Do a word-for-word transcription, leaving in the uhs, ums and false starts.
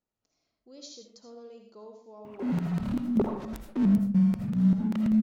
We should totally go for a walk.